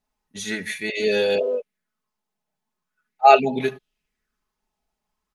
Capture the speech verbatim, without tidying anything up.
J'ai fait, heu ah l'Anglet